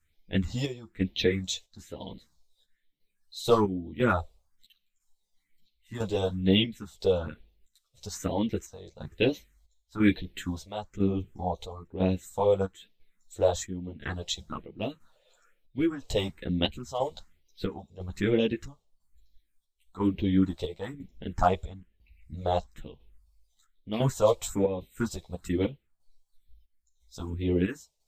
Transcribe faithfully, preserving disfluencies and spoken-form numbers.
and here you can change the sound. So yeah, here the names of the of the sound, let's say it like this. So you can choose metal, water, grass, violet, flash, human, energy, blah blah blah. We will take a metal sound. So open the material editor, go to U D K game and type in metal. Now search for physics material. So here it is.